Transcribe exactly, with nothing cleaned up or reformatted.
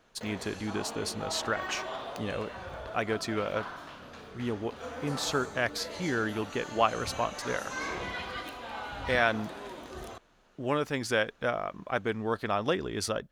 need to do this, this, and this stretch. You know, I go to a, you know, insert X here, you'll get Y response there. And one of the things that um, I've been working on lately is like